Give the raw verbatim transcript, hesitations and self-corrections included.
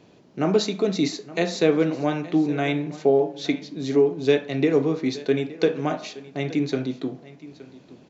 Number sequence IS S seven one two nine four six Zero Z and Date of birth IS twenty Third March nineteen seventy two